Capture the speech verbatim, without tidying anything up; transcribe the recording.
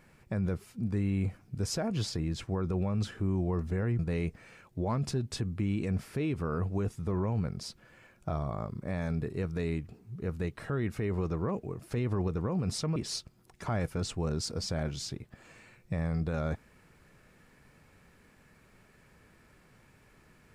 And the the the Sadducees were the ones who were very, they wanted to be in favor with the Romans. Um, and if they if they curried favor with the Ro- favor with the Romans, some of these, Caiaphas was a Sadducee. And uh